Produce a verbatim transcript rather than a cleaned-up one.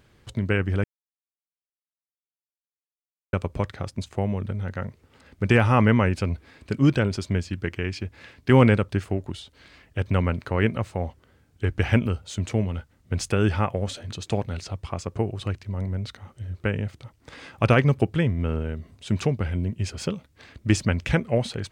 bag, vi heller ikke der var podcastens formål den her gang. Men det, jeg har med mig i sådan, den uddannelsesmæssige bagage, det var netop det fokus, at når man går ind og får øh, behandlet symptomerne, men stadig har årsagen, så står den altså og presser på hos rigtig mange mennesker øh, bagefter. Og der er ikke noget problem med øh, symptombehandling i sig selv, hvis man kan årsags